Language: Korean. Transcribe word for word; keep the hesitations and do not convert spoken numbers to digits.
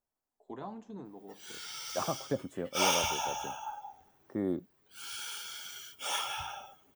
고량주는 먹어봤어요. 아 고량주요? 예 맞아요 맞아요. 그